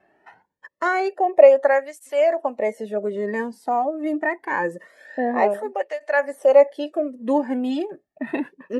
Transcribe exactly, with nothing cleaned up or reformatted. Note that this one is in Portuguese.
Aí comprei o travesseiro, comprei esse jogo de lençol, vim pra casa. Uhum. Aí fui, botei o travesseiro aqui, dormi,